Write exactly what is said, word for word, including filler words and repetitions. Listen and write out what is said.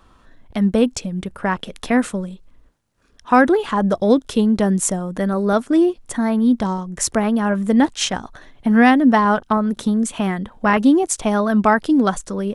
and begged him to crack it carefully. Hardly had the old king done so than a lovely tiny dog sprang out of the nutshell and ran about on the king's hand, wagging its tail and barking lustily